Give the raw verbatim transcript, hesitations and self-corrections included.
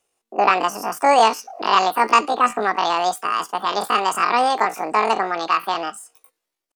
Durante sus estudios, realizó prácticas como periodista, especialista en desarrollo y consultor de comunicaciones.